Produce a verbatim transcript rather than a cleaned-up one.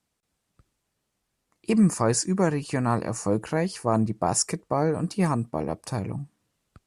Ebenfalls überregional erfolgreich waren die Basketball- und die Handballabteilung.